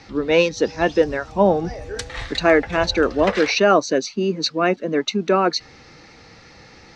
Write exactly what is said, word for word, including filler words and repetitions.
The remains that had been their home. Retired pastor Walter Schell says he, his wife, and their two dogs